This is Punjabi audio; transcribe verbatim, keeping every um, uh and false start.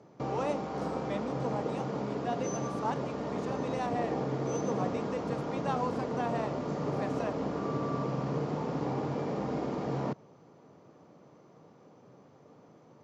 ਓਏ, ਮੈਨੂੰ ਤੁਹਾਡੀਆਂ ਉਮੀਦਾਂ ਦੇ ਅਨੁਸਾਰ ਇੱਕ ਵਿਸ਼ਾ ਮਿਲਿਆ ਹੈ ਜੋ ਤੁਹਾਡੀ ਦਿਲਚਸਪੀ ਦਾ ਹੋ ਸਕਦਾ ਹੈ, ਪ੍ਰੋਫੈਸਰ।